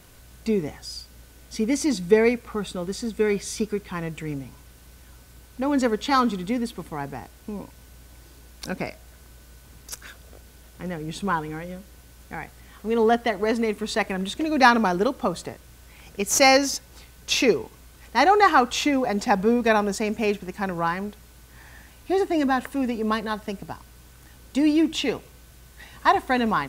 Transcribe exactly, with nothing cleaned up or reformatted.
do this. See, this is very personal. This is very secret kind of dreaming. No one's ever challenged you to do this before, I bet. Hmm. Okay. I know, you're smiling, aren't you? All right. I'm going to let that resonate for a second. I'm just going to go down to my little Post-it. It says chew. Now, I don't know how chew and taboo got on the same page, but they kind of rhymed. Here's the thing about food that you might not think about. Do you chew? I had a friend of mine.